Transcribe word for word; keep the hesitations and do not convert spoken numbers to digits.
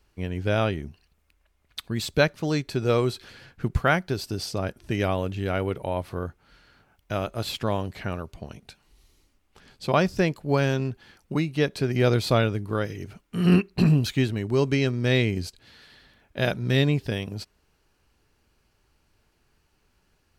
any value. Respectfully to those who practice this theology, I would offer uh, a strong counterpoint. So I think when we get to the other side of the grave, excuse me, we'll be amazed at many things